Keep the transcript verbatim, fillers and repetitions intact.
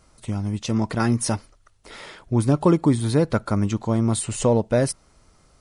Stojanovića Mokranjca. Uz nekoliko izuzetaka, među kojima su solo pesme,